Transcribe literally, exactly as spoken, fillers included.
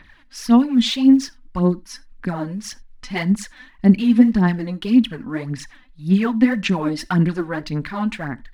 Sewing machines, boats, guns, tents, and even diamond engagement rings yield their joys under the renting contract.